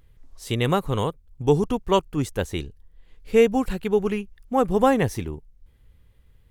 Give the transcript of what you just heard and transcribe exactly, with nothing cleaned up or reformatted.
চিনেমাখনত বহুতো plot twist আছিল! সেইবোৰ থাকিব বুলি মই ভবাই নাছিলো।